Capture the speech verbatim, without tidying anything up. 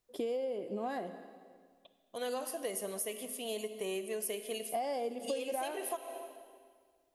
Que, não é? Um negócio desse, eu não sei que fim ele teve, eu sei que ele. É, ele foi E ele gra... sempre fala.